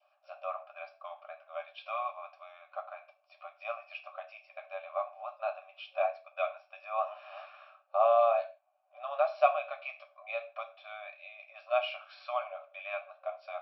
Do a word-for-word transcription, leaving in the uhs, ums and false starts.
задором подростковым про это говорит, что вот вы какая-то, типа, делаете, что хотите и так далее, вам вот надо мечтать, куда на стадион. А, ну, у нас самые какие-то, я под, из наших сольных билетных концертов